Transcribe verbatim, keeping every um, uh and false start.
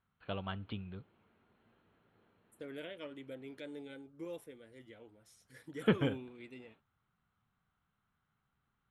kalau mancing tuh. Sebenarnya kalau dibandingkan dengan golf ya mas, ya jauh mas, jauh itunya.